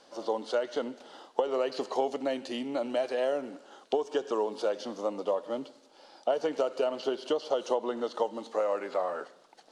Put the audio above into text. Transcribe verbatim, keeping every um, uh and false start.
Its own section, while the likes of COVID nineteen and Met Éireann both get their own sections within the document. I think that demonstrates just how troubling this government's priorities are.